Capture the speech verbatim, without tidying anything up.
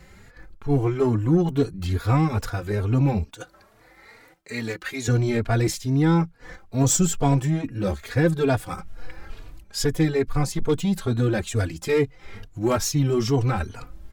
pour l'eau lourde d'Iran à travers le monde. Et les prisonniers palestiniens ont suspendu leur grève de la faim. C'étaient les principaux titres de l'actualité. Voici le journal.